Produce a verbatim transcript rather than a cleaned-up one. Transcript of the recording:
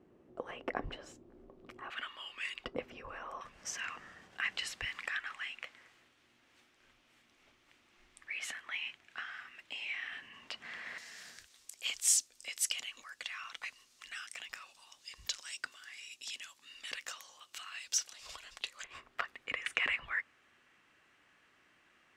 like, I'm just having a moment, if you will. So I've just been kind of like recently, um, and it's it's getting worked out. I'm not gonna go all into like my, you know, medical vibes of like what I'm doing, but it is getting worked.